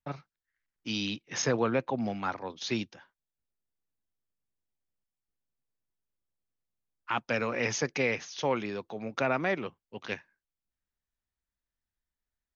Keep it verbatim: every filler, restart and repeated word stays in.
y se vuelve como marroncita. Ah, pero ese que es sólido, como un caramelo, ¿o qué?